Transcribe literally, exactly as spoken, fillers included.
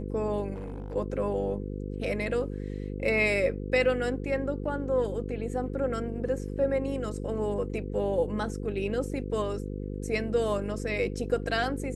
con otro género, eh, pero no entiendo cuando utilizan pronombres femeninos o tipo masculinos, tipo siendo, no sé, chico trans y